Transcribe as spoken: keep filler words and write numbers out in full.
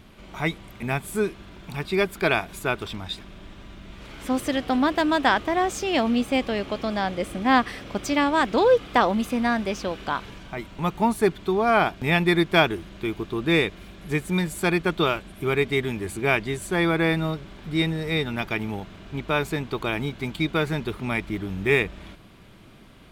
はい、夏はちがつからスタートしました。そうするとまだまだ新しいお店ということなんですが、こちらはどういったお店なんでしょうか。はい、まあ、コンセプトはネアンデルタールということで、絶滅されたとは言われているんですが、実際我々の ディーエヌエー の中にも にパーセント から にてんきゅうパーセント 含まれているんで、